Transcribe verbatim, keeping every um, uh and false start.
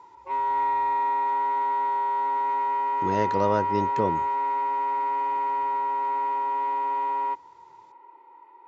Моя голова винтом.